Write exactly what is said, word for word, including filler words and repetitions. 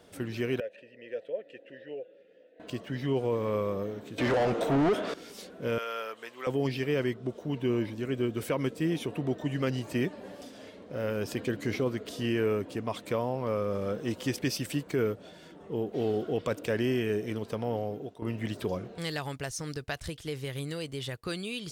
Il faut gérer la crise migratoire qui est toujours, qui est toujours, euh, qui est toujours en cours. Euh, mais nous l'avons géré avec beaucoup de, je dirais, de, de fermeté et surtout beaucoup d'humanité. Euh, c'est quelque chose qui est, euh, qui est marquant euh, et qui est spécifique euh, au, au, au Pas-de-Calais et, et notamment aux communes du littoral. La remplaçante de Patrick Léverino est déjà connue. Il